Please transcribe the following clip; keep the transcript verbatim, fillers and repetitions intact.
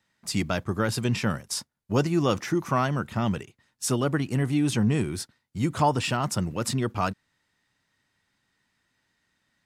To you by Progressive Insurance. Whether you love true crime or comedy, celebrity interviews or news, you call the shots on what's in your podcast.